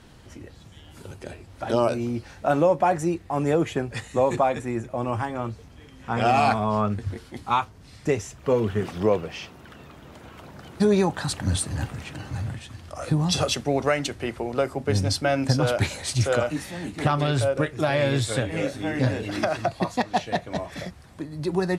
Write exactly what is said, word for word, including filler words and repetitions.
See this? Okay. Bagsy. Right. And Lord Bagsy on the ocean. Lord Bagsy is... Oh, no, hang on. Hang ah. on. Ah, this boat is rubbish. Who are your customers, then, average? Who are Such they? a broad range of people. Local businessmen yeah. to... Be, you've got plumbers, bricklayers... It's very, uh, yeah. It's impossible to shake them off. But were they